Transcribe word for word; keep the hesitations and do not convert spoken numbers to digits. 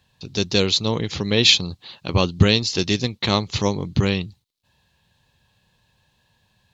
that there is no information about brains that didn't come from a brain.